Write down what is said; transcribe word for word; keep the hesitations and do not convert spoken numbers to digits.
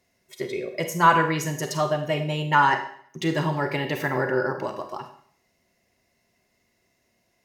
to do. It's not a reason to tell them they may not do the homework in a different order or blah, blah, blah.